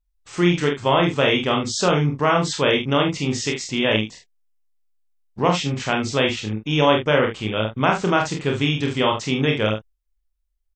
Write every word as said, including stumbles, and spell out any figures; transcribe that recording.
Friedrich V. Vague Unsohn Braunschweig nineteen sixty-eight. Russian translation E I Berekina Mathematika v devyati Niger.